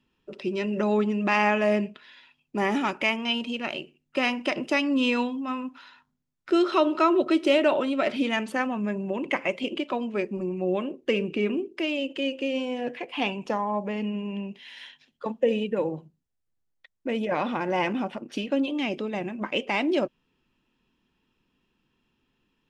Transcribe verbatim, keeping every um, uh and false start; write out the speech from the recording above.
thì nhân đôi nhân ba lên. Mà họ càng ngày thì lại càng cạnh tranh nhiều, mà cứ không có một cái chế độ như vậy thì làm sao mà mình muốn cải thiện cái công việc, mình muốn tìm kiếm cái cái cái khách hàng cho bên công ty đủ. Bây giờ họ làm, họ thậm chí có những ngày tôi làm đến bảy tám giờ.